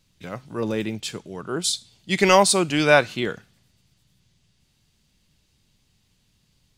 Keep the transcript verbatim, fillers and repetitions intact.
you know, relating to orders. You can also do that here.